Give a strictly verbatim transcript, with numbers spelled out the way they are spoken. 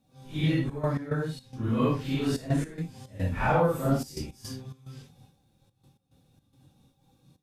heated door mirrors, remote keyless entry, and power front seats.